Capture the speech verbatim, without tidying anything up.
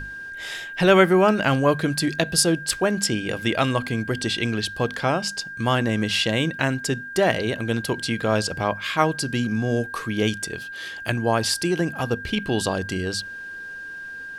Hello everyone and welcome to episode twenty of the Unlocking British English podcast. My name is Shane and today I'm going to talk to you guys about how to be more creative and why stealing other people's ideas